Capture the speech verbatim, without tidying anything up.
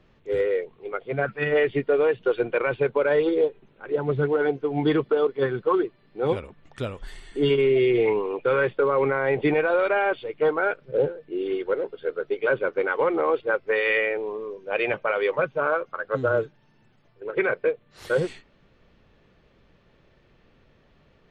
Que imagínate si todo esto se enterrase por ahí, haríamos seguramente un virus peor que el COVID, ¿no? Claro, claro. Y todo esto va a una incineradora, se quema, ¿eh? Y bueno, pues se recicla, se hacen abonos, se hacen harinas para biomasa, para cosas... Mm. Imagínate, ¿sabes?